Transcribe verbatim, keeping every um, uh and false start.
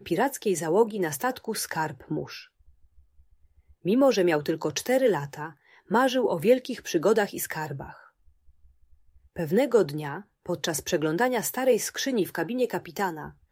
pirackiej załogi na statku Skarb Mórz. Mimo że miał tylko cztery lata, marzył o wielkich przygodach i skarbach. Pewnego dnia, podczas przeglądania starej skrzyni w kabinie kapitana,